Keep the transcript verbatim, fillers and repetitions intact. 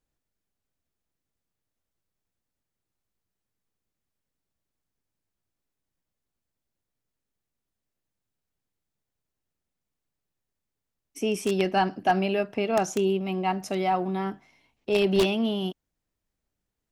Sí, sí, yo tam- también lo espero, así me engancho ya una eh, bien y